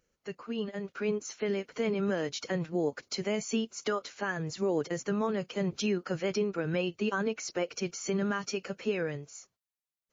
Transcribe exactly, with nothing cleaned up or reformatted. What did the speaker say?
The Queen and Prince Philip then emerged and walked to their seats. Fans roared as the monarch and Duke of Edinburgh made the unexpected cinematic appearance.